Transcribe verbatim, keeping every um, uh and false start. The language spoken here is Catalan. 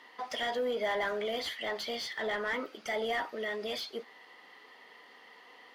Traduïda a l'anglès, francès, alemany, italià, holandès i